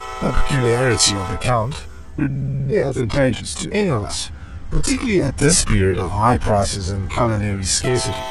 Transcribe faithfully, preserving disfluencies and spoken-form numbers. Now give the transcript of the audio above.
A peculiarity of the Count would be advantageous to any of us, particularly at this period of high prices and culinary scarcity.